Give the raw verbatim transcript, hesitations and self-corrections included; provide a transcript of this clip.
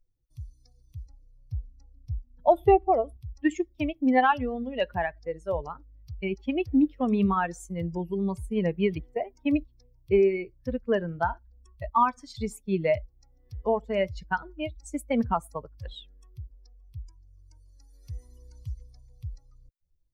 Osteoporoz, düşük kemik mineral yoğunluğuyla karakterize olan e, kemik mikro mimarisinin bozulmasıyla birlikte kemik e, kırıklarında e, artış riskiyle ortaya çıkan bir sistemik hastalıktır.